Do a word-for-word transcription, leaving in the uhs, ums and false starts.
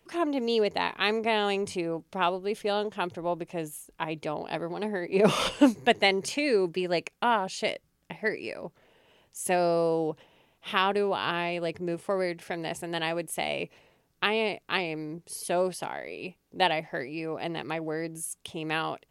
come to me with that, I'm going to probably feel uncomfortable because I don't ever want to hurt you. But then two, be like, oh shit, I hurt you. So how do I like move forward from this? And then I would say, I I am so sorry that I hurt you and that my words came out